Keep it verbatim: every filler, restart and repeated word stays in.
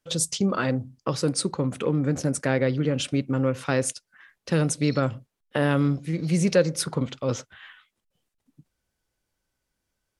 deutsches Team ein, auch so in Zukunft, um Vinzenz Geiger, Julian Schmid, Manuel Feist, Terence Weber? Ähm, wie, wie sieht da die Zukunft aus?